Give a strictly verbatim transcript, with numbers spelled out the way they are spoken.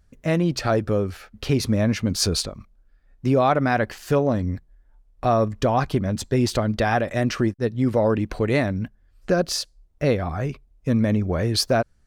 any type of case management system, the automatic filling of documents based on data entry that you've already put in, that's A I in many ways. That